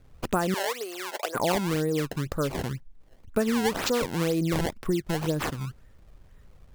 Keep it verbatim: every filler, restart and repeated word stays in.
by no means an ordinary-looking person, but he was certainly not prepossessing.